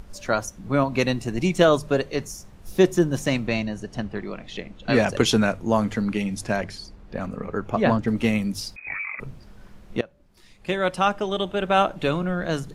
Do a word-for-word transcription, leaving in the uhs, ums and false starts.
trust. We won't get into the details, but it's fits in the same vein as the ten thirty-one exchange. I yeah, pushing that long-term gains tax down the road, or yeah. long-term gains. Yep. Okay, Rod, talk a little bit about donor as